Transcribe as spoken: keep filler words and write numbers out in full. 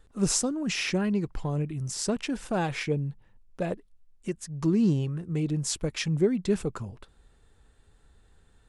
The sun was shining upon it in such a fashion that its gleam made inspection very difficult.